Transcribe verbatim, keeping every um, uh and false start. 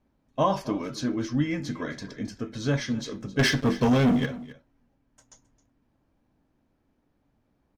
Afterwards it was reintegrated into the possessions of the Bishop of Bologna.